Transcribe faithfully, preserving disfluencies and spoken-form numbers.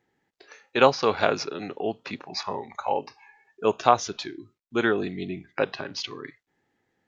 It also has an old people's home called Iltasatu, literally meaning bedtime story.